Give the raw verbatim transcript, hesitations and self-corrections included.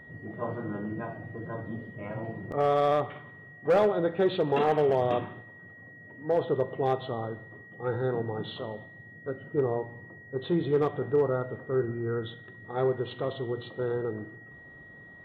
Uh, well, in the case of Marvel, uh, most of the plots I, I handle myself. It's, you know, it's easy enough to do it after thirty years. I would discuss it with Stan, and